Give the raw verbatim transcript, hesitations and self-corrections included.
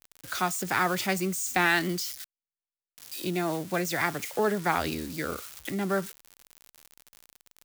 cost of advertising spend, you know, what is your average order value, your number of